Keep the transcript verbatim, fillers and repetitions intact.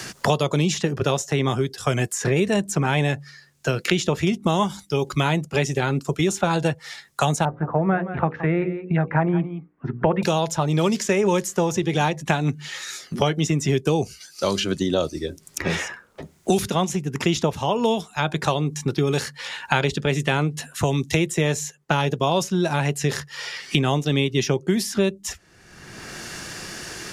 Protagonisten über das Thema heute können zu reden. Zum einen der Christoph Hildmann, der Gemeindepräsident von Biersfelden. Ganz herzlich willkommen. Ich habe gesehen, ich habe keine also Bodyguards habe ich noch nicht gesehen, die jetzt hier Sie begleitet haben. Freut mich, sind Sie heute da. Danke für die Einladung. Auf der anderen Seite der Christoph Haller, auch bekannt natürlich, er ist der Präsident vom T C S bei der Basel. Er hat sich in anderen Medien schon geäussert.